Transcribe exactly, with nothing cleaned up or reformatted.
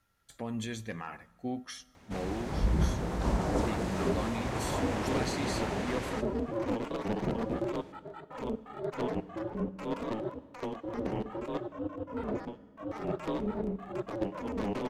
Esponges de mar, cucs, mol·luscs, dictodònids, crustacis i ofrus.